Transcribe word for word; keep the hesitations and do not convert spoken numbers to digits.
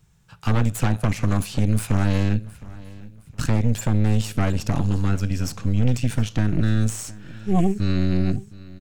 Aber die Zeit war schon auf jeden Fall prägend für mich, weil ich da auch nochmal so dieses Community-Verständnis mhm. mh,